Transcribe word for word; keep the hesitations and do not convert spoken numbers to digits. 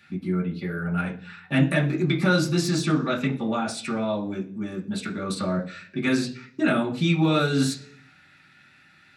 ambiguity here, and I and and because this is sort of, I think, the last straw with with Mister Gosar, because you know he was